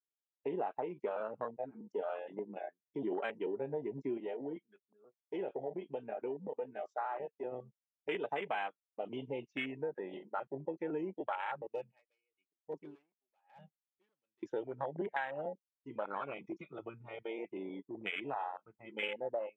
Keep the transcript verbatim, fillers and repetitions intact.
Ý là thấy trời hơn cả năm trời nhưng mà cái vụ an vụ đó nó vẫn chưa giải quyết được nữa. Ý là cũng không biết bên nào đúng mà bên nào sai hết trơn. Ý là thấy bà bà Min Hee Jin đó thì bà cũng có cái lý của bà, mà bên hai bên thì cũng có cái lý của bà. Thực sự mình không biết ai hết, nhưng mà rõ ràng thì chắc là bên hai bên thì tôi nghĩ là bên hai bên nó đang